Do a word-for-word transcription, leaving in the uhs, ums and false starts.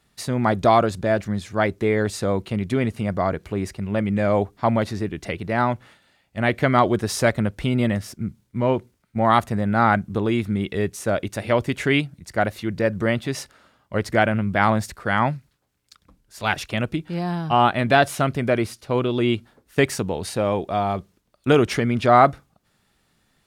So my daughter's bedroom is right there. So can you do anything about it, please? Can you let me know how much is it to take it down? And I come out with a second opinion, and mo- more often than not, believe me, it's uh, it's a healthy tree. It's got a few dead branches, or it's got an unbalanced crown slash canopy. Yeah. Uh, and that's something that is totally fixable. So uh, little trimming job.